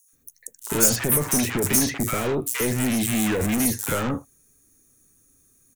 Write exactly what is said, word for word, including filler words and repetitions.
La seva funció principal és dirigir i administrar